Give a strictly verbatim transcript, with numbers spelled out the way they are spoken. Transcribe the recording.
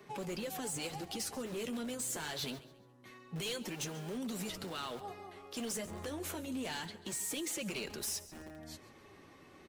poderia fazer do que escolher uma mensagem dentro de um mundo virtual que nos é tão familiar e sem segredos.